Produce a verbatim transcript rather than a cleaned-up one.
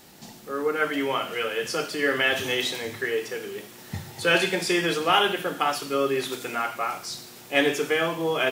or whatever you want, really. It's up to your imagination and creativity. So as you can see, there's a lot of different possibilities with the Knockbox, and it's available at